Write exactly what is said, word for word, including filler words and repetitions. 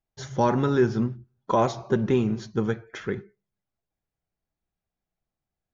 This formalism cost the Danes the victory.